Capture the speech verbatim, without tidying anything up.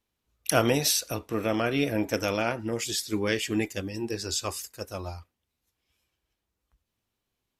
A més, el programari en català no es distribueix únicament des de Softcatalà.